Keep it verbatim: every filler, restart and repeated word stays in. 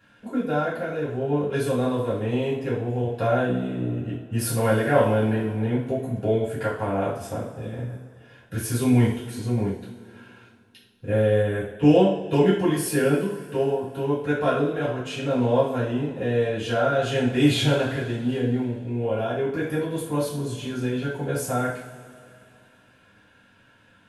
Cuidar, cara, eu vou lesionar novamente, eu vou voltar e isso não é legal, não é nem, nem um pouco bom ficar parado, sabe? É, preciso muito, preciso muito. É, tô, tô me policiando, tô, tô preparando minha rotina nova aí, é, já agendei já na academia ali um, um horário, eu pretendo nos próximos dias aí já começar